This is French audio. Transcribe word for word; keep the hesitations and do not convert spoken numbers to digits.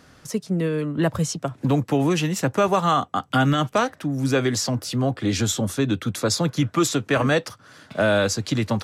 c'est qu'ils ne l'apprécient pas. Donc pour vous, Eugénie, ça peut avoir un, un impact, ou vous avez le sentiment que les jeux sont faits de toute façon et qu'il peut se permettre euh, ce qu'il est en train